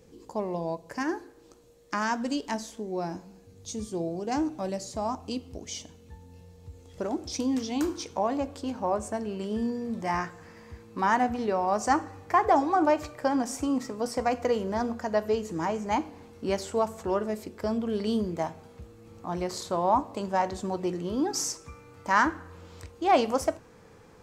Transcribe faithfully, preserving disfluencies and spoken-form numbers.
coloca, abre a sua tesoura, olha só, e puxa. Prontinho, gente. Olha que rosa linda, maravilhosa. Cada uma vai ficando assim, você vai treinando cada vez mais, né? E a sua flor vai ficando linda. Olha só, tem vários modelinhos, tá? E aí você